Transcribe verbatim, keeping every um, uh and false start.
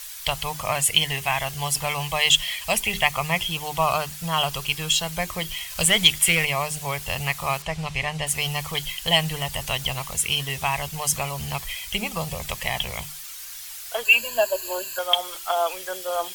az Élő Várad mozgalomba, és azt írták a meghívóba a nálatok idősebbek, hogy az egyik célja az volt ennek a tegnapi rendezvénynek, hogy lendületet adjanak az Élő Várad mozgalomnak. Ti mit gondoltok erről? Az Élő Várad mozgalom uh, úgy gondolom,